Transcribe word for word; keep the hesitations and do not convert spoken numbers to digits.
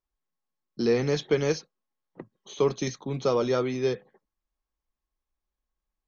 Lehenespenez, zortzi hizkuntza baliabide